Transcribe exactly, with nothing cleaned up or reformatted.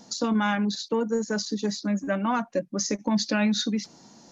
somarmos todas as sugestões da nota, você constrói um subsídio